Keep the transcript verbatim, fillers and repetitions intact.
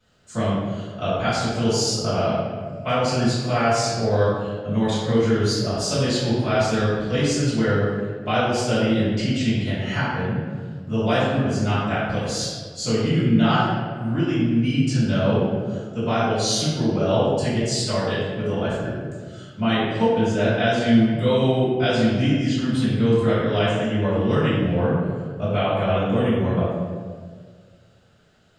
from uh, Pastor Phil's uh, Bible studies class or Norris Crozier's uh, Sunday school class. There are places where Bible study and teaching can happen. The life group is not that place. So you do not really need to know the Bible super well to get started with a life group. My hope is that as you go, as you lead these groups and go throughout your life, that you are learning more about God and learning more about